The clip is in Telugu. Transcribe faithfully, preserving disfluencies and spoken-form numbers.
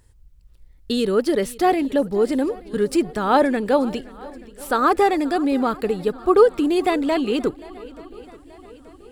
ఈ రోజు రెస్టారెంట్లో భోజనం రుచి దారుణంగా ఉంది. సాధారణంగా మేము అక్కడ ఎప్పుడూ తినేదానిలా లేదు.